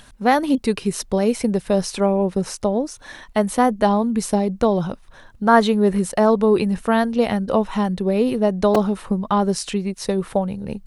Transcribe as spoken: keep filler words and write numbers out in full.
Then he took his place in the first row of the stalls and sat down beside Dolokhov, nudging with his elbow in a friendly and offhand way that Dolokhov whom others treated so fawningly.